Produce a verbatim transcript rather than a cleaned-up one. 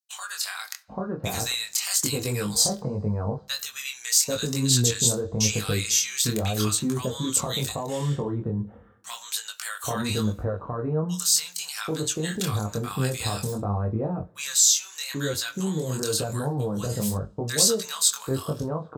heart attack, heart attack because they didn't test because anything, they didn't else, test anything else, that they would be missing other things such as G I issues that could be causing problems, or even problems, or even problems in the pericardium. In the pericardium. Well, the same thing happens well, the same when you're talking, about, when you're talking about I V F. We assume the embryo is abnormal, and it doesn't work. But what if there's something else going on?